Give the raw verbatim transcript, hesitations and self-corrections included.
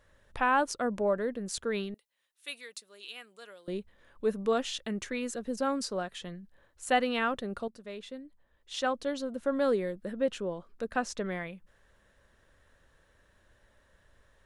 Paths are bordered and screened, figuratively and literally, with bush and trees of his own selection, setting out in cultivation, shelters of the familiar, the habitual, the customary.